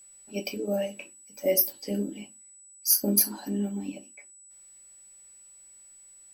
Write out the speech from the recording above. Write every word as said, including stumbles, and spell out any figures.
Objektiboek eta ez dute gure hezkuntzan genero mailarik.